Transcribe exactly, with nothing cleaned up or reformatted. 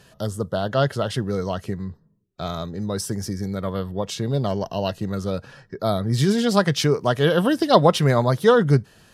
as the bad guy, because I actually really like him um, in most things he's in that I've ever watched him in. I, I like him as a, um, he's usually just like a chill, like everything I watch him in, I'm like, you're a good,